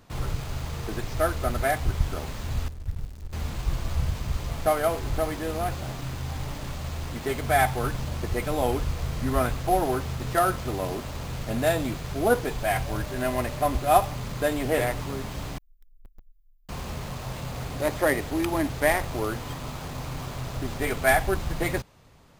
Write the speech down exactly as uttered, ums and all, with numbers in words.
Because it starts on the backward stroke. That's how we, that's how we did it last time. You take it backwards to take a load, you run it forwards to charge the load, and then you flip it backwards, and then when it comes up, then you hit backwards. It. That's right, if we went backwards, you take it backwards to take a